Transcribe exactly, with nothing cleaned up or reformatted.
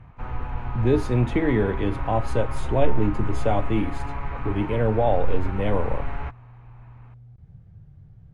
This interior is offset slightly to the southeast, where the inner wall is narrower.